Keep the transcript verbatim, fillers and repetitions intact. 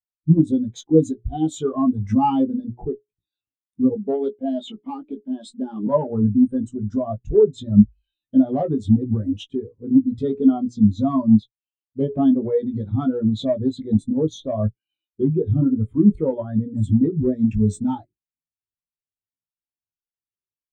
He was an exquisite passer on the drive and then quick little bullet pass or pocket pass down low where the defense would draw towards him. And I love his mid-range, too. When he'd be taking on some zones, they'd find a way to get Hunter, and we saw this against North Star. They'd get Hunter to the free throw line, and his mid-range was nice.